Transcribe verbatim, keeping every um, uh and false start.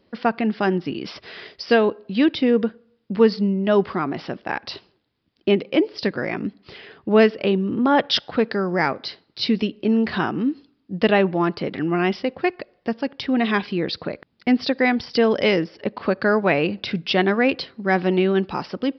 for fucking funsies. So YouTube was no promise of that. And Instagram was a much quicker route to the income that I wanted. And when I say quick, that's like two and a half years quick. Instagram still is a quicker way to generate revenue and possibly